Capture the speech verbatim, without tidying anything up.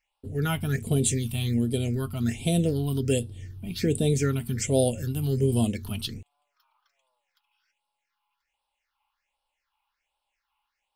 We're not going to quench anything. We're going to work on the handle a little bit, make sure things are under control, and then we'll move on to quenching.